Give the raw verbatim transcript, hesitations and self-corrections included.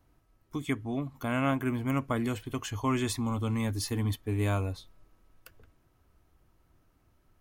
Που και που, κανένα γκρεμισμένο παλιόσπιτο ξεχώριζε στη μονοτονία της έρημης πεδιάδας.